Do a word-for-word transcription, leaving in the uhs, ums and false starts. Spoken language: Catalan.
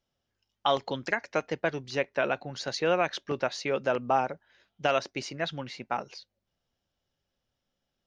El contracte té per objecte la concessió de l'explotació del bar de les piscines municipals.